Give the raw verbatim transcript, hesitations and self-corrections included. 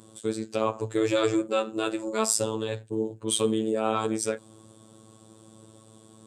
coisa e tal, porque eu já ajudo na, na divulgação, né, para os familiares,